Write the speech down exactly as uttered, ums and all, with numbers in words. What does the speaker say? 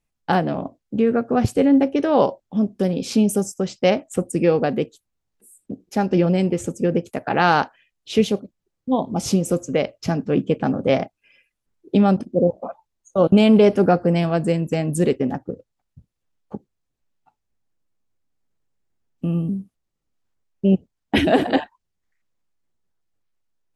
あの留学はしてるんだけど、本当に新卒として卒業ができ、ちゃんとよねんで卒業できたから、就職も、まあ、新卒でちゃんと行けたので、今のところ、そう、年齢と学年は全然ずれてなく、こうん。うん